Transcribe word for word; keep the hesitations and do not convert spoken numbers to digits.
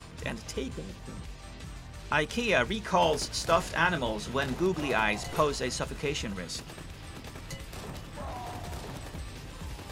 and taken it from. IKEA recalls stuffed animals when googly eyes pose a suffocation risk.